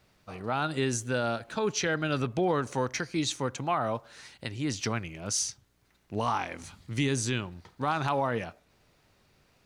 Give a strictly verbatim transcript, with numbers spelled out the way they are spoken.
Ron is the co-chairman of the board for Turkeys for Tomorrow, and he is joining us live via Zoom. Ron, how are you?